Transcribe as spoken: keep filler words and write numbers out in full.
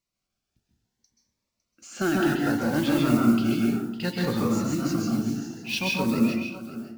cinq impasse Benjamin Bouquet, quatre-vingt-cinq, cinq cent dix, Chantonnay.